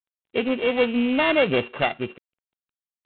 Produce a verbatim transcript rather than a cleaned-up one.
It was, it was none of this crap.